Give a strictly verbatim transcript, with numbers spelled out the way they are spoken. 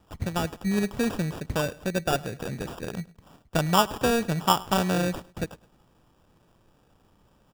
provide communication support for the beverage industry. From Monsters and Hot Farmers to